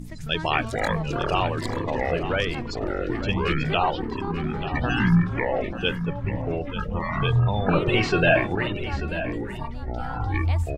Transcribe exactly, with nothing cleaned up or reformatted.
They buy farms with dollars because they raise ten million dollars. That the people that own a piece of that, a piece of that.